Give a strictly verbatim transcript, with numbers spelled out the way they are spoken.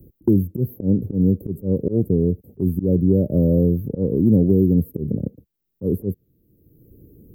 is different when your kids are older is the idea of, uh, you know, where you're going to stay the night. Right? So